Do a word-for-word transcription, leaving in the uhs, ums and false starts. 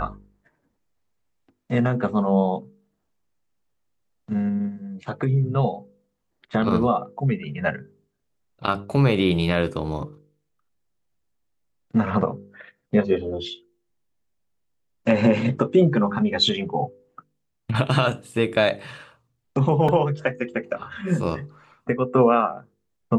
え、なんかその、うーん、作品のジャンルうん。はコメディになる。あ、コメディになると思う。なるほど。よしよしよし。えーっと、ピンクの髪が主人公。正解。おお、来た来た来た来た。っそう。てことは、